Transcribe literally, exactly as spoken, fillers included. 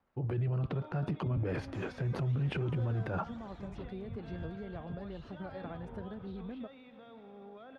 وvenivano trattati come bestie, senza un briciolo di umanità.